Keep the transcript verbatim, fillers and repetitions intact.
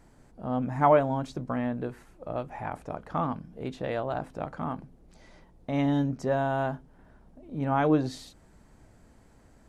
um, how I launched the brand of, of half dot com, H A L F dot com. And, uh, you know, I was